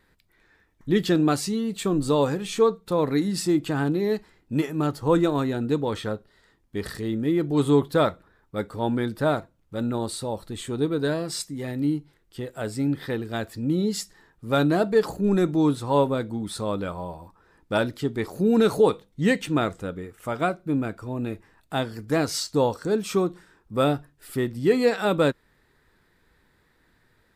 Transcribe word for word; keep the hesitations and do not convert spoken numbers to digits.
لیکن مسیح چون ظاهر شد تا رئیس کهنه نعمتهای آینده باشد، به خیمه بزرگتر و کاملتر و ناساخته شده به دست، یعنی که از این خلقت نیست و نه به خون بزها و گوساله ها، بلکه به خون خود یک مرتبه فقط به مکان اقدس داخل شد و فدیه ابد